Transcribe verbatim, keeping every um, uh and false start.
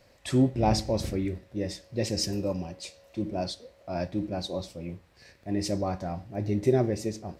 two plus odds for you. Yes, just a single match. Two plus uh two plus odds for you. And it's about um, Argentina versus um,